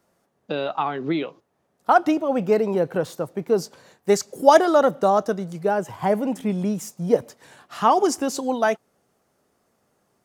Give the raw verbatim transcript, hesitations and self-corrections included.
uh, aren't real. How deep are we getting here, Christoph? Because there's quite a lot of data that you guys haven't released yet. How is this all like?